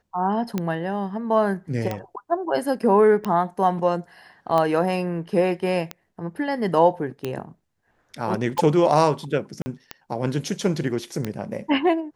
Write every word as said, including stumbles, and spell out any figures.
아 정말요? 한번 제가 네. 그거 참고해서 겨울방학도 한번 어 여행 계획에 한번 플랜에 넣어 볼게요. 아 오늘 네. 너무 저도 아 진짜 무슨 아 완전 추천드리고 싶습니다. 네.